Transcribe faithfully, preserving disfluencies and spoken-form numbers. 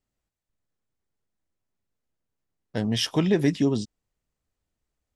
مش كل فيديو بز...